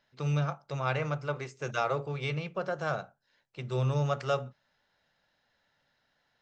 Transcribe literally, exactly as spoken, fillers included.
तुम तुम्हारे मतलब रिश्तेदारों को ये नहीं पता था कि दोनों मतलब